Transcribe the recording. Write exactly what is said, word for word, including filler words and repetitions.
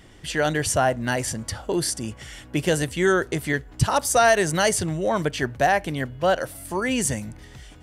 Keep your underside nice and toasty, because if your if your top side is nice and warm but your back and your butt are freezing,